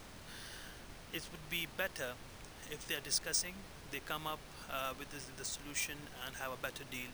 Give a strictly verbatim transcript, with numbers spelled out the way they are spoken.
It would be better if they are discussing, they come up uh, with this, the solution and have a better deal